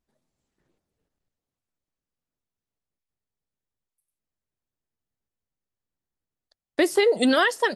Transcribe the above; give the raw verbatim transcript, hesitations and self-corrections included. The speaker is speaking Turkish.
Ve senin üniversiten